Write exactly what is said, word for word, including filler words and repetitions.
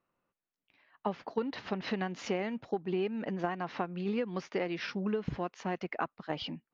Aufgrund von finanziellen Problemen in seiner Familie musste er die Schule vorzeitig abbrechen.